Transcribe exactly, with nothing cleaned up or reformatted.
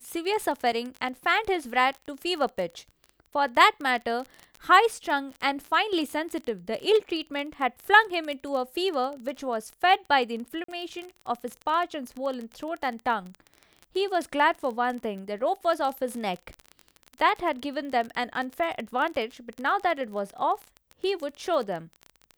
severe suffering and fanned his wrath to fever pitch. For that matter, high-strung and finely sensitive, the ill treatment had flung him into a fever which was fed by the inflammation of his parched and swollen throat and tongue. He was glad for one thing, the rope was off his neck. That had given them an unfair advantage, but now that it was off, he would show them.